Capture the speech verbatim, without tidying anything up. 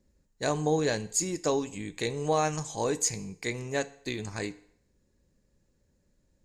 有無人知道愉景灣海晴徑一段係